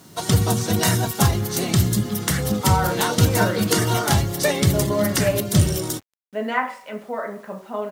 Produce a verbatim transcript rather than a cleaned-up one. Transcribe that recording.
The next important component